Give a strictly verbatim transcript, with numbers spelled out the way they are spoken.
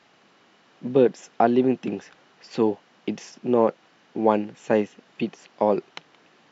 Birds are living things, so it's not one size fits all.